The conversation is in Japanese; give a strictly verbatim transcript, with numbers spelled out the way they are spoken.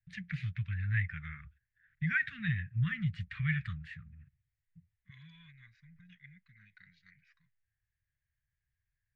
チップスとかじゃないから、意外とね、毎日食べれたんですよね。ああ、な、そんなに重くない感じなんですか？